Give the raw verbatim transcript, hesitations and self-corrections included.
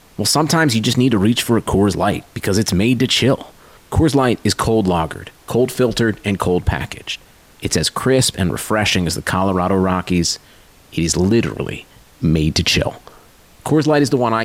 Well, sometimes you just need to reach for a Coors Light because it's made to chill. Coors Light is cold lagered, cold filtered, and cold packaged. It's as crisp and refreshing as the Colorado Rockies. It is literally made to chill. Coors Light is the one I